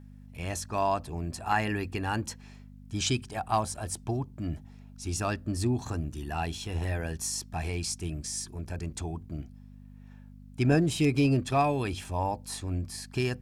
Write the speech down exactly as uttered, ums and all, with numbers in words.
Esgord und Aelric genannt, die schickt er aus als Boten. Sie sollten suchen, die Leiche Haralds bei Hastings unter den Toten. Die Mönche gingen traurig fort und kehrten